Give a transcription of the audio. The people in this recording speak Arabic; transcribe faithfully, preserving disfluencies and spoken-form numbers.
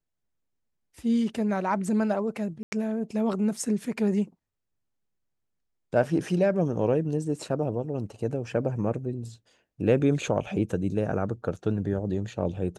في كان العاب زمان قوي كانت بتلا- بتلاقي واخد نفس الفكره دي. لا، في في لعبة من قريب نزلت شبه فالورانت كده وشبه مارفلز، اللي هي بيمشوا على الحيطة دي، اللي هي ألعاب الكرتون اللي بيقعدوا يمشوا على